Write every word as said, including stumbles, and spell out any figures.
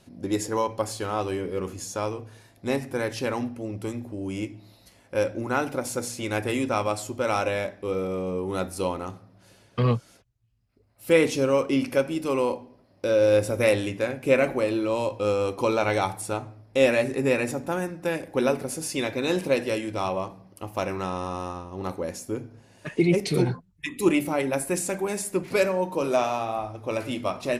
devi essere proprio appassionato, io ero fissato. Nel tre c'era un punto in cui eh, un'altra assassina ti aiutava a superare eh, una zona. Mhm. Fecero il capitolo eh, satellite, che era quello eh, con la ragazza, era- ed era esattamente quell'altra assassina che nel tre ti aiutava a fare una, una quest. E tu, Addirittura. e tu rifai la stessa quest però con la, con la tipa. Cioè,